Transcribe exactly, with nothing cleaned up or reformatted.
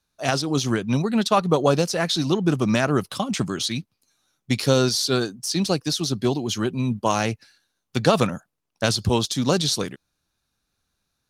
as it was written. And we're going to talk about why that's actually a little bit of a matter of controversy, because uh, it seems like this was a bill that was written by the governor as opposed to legislators.